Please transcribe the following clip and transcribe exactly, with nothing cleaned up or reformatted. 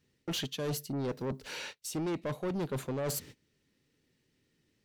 большей части нет. Вот семей походников у нас